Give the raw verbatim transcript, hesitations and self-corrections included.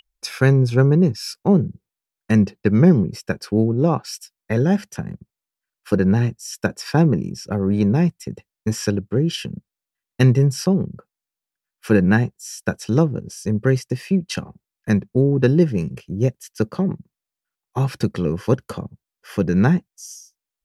friends reminisce on, and the memories that will last a lifetime, for the nights that families are reunited in celebration and in song, for the nights that lovers embrace the future and all the living yet to come. Afterglow Vodka, for the nights